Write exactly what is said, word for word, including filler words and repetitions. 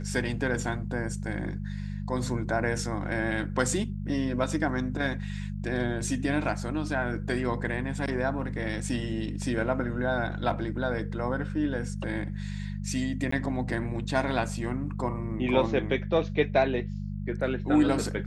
sería interesante este, consultar eso. Eh, pues sí, y básicamente te- sí tienes razón, o sea, te digo, creen esa idea porque si, si ves la película, la película de Cloverfield, este, sí tiene como que mucha relación con, ¿Y los con, efectos qué tales? ¿Qué tal están uy, los los efectos?